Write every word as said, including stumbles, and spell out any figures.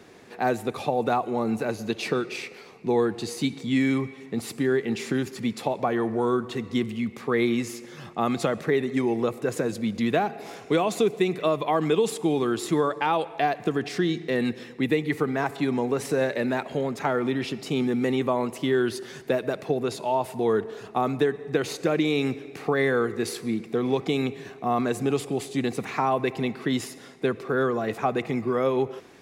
as the called out ones, as the church, Lord, to seek you in spirit and truth, to be taught by your word, to give you praise. Um, and so I pray that you will lift us as we do that. We also think of our middle schoolers who are out at the retreat, and we thank you for Matthew and Melissa and that whole entire leadership team, the many volunteers that, that pull this off, Lord. Um, they're, they're studying prayer this week. They're looking um, as middle school students of how they can increase their prayer life, how they can grow